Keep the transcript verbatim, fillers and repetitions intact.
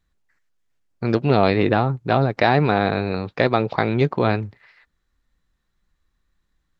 Đúng rồi, thì đó đó là cái mà cái băn khoăn nhất của anh.